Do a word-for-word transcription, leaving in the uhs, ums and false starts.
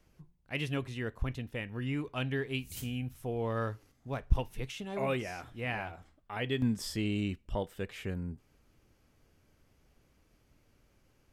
I just know because you're a Quentin fan. Were you under eighteen for what? Pulp Fiction? I was. Oh yeah. yeah, yeah. I didn't see Pulp Fiction